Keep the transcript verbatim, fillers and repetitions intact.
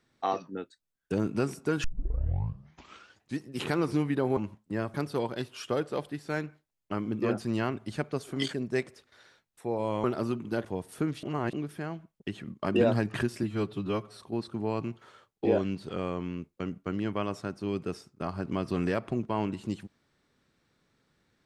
atmet. Das, das, das, ich kann das nur wiederholen. Ja, kannst du auch echt stolz auf dich sein äh, mit neunzehn ja. Jahren. Ich habe das für mich entdeckt vor, also vor fünf Jahren ungefähr. Ich bin ja. halt christlich-orthodox groß geworden. Und ja. ähm, bei, bei mir war das halt so, dass da halt mal so ein Lehrpunkt war und ich nicht